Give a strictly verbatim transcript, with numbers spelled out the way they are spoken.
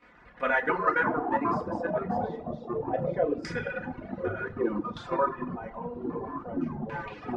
but I don't remember many specifics. I think I was, uh, you know, absorbed in my own little country.